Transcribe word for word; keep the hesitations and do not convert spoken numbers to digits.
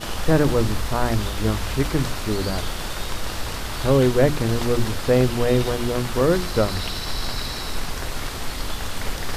Said it was a sign when young chickens do that. Hell, he reckoned it was the same way when young birds done.